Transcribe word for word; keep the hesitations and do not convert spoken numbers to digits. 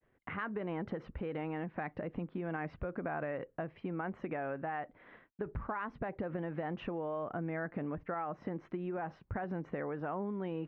have been anticipating, and in fact, I think you and I spoke about it a few months ago, that the prospect of an eventual American withdrawal, since the U S presence there was only